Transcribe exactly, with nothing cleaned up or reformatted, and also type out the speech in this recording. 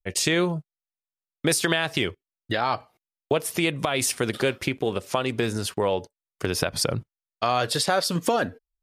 Two, Mister Matthew. Yeah. What's the advice for the good people of the funny business world for this episode? Uh, just have some fun.